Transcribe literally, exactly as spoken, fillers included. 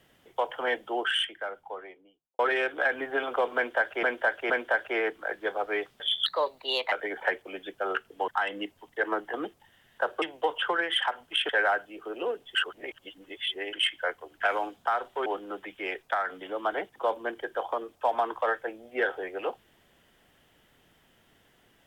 প্রথমে দোষ স্বীকার করেনি, পরে নিউজিল্যান্ড গভর্নমেন্ট তাকে তাকে তাকে যেভাবে স্কোপ দিয়ে তাদেরকে সাইকোলজিক্যাল আইনি প্রক্রিয়ার মাধ্যমে তারপর বছরে ছাব্বিশে রাজি হলো যে সে স্বীকার করবে এবং তারপর অন্যদিকে টার্ন দিল, মানে গভর্নমেন্টের তখন প্রমাণ করাটা ইজিয়ার হয়ে গেল